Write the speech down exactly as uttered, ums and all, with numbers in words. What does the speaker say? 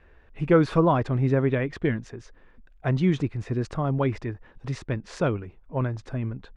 He goes for light on his everyday experiences, and usually considers time wasted that is spent solely on entertainment.